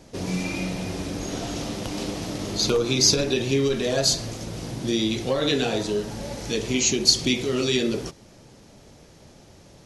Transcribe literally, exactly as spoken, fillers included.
So he said that he would ask the organizer that he should speak early in the